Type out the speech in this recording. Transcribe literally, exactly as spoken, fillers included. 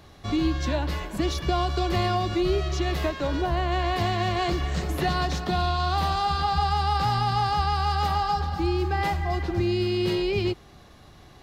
Biće, zašto to ne obiće като мен? Защо ти ме отми?